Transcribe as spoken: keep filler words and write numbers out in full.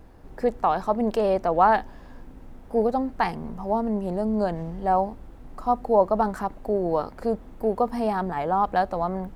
คือต่อให้เขาเป็นเกย์แต่ว่ากูก็ต้องแต่งเพราะว่ามันมีเรื่องเงินแล้วครอบครัวก็บังคับกูอ่ะคือกูก็พยายามหลายรอบแล้วแต่ว่ามัน